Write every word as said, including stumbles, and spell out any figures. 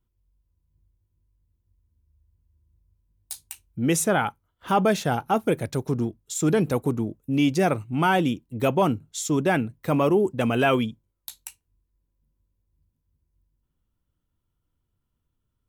Misira, Habasha, Afirka ta Kudu, Sudan ta Kudu, Nijar, Mali, Gabon, Sudan, Kamaru da Malawi.